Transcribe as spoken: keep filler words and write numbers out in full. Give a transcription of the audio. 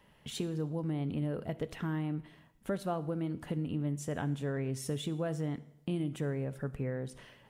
she was a woman, you know, at the time. First of all, women couldn't even sit on juries, so she wasn't in a jury of her peers.